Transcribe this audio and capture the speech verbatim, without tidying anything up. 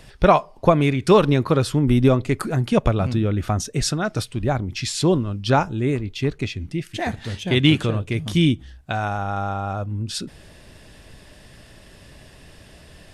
Però qua mi ritorni ancora su un video, anche anch'io ho parlato mm. di OnlyFans e sono andato a studiarmi, ci sono già le ricerche scientifiche certo, certo, che dicono certo. che chi uh,